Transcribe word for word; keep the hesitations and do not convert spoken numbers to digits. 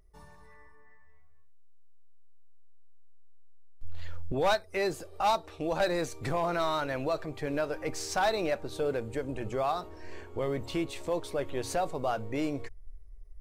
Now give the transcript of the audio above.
What is up? What is going on? And welcome to another exciting episode of Driven to Draw, where we teach folks like yourself about being